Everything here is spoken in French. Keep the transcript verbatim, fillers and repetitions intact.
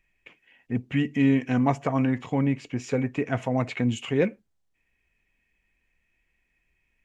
Et puis et un master en électronique, spécialité informatique industrielle.